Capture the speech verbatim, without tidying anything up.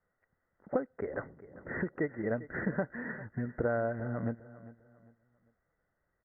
Cualquiera, el que quieran. mientras, mientras